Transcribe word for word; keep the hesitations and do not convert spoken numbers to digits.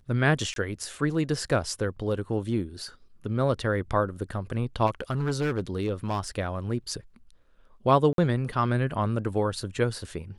The magistrates freely discussed their political views. The military part of the company talked unreservedly of Moscow and Leipzig, while the women commented on the divorce of Josephine.